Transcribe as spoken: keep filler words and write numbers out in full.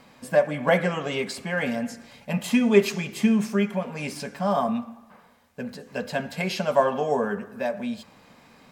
that we regularly experience and to which we too frequently succumb, the, the temptation of our Lord that we